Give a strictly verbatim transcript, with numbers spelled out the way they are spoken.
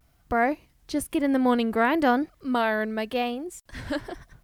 Bro, just getting the morning grind on. Myron my gains.